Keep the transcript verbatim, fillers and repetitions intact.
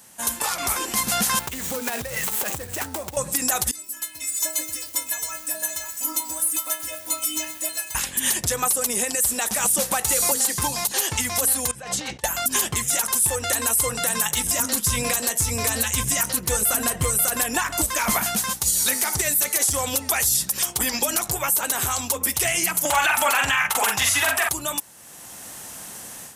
Jamasoni Hennes na kaso pate bochipu ivosi uzachita ifya kusondana sondana ifya kuchingana chingana ifya kudonsana donsana na kukava le captain sekesho mubashi wimbona kubasana hambo bikeya fola fola na kondishira te kuno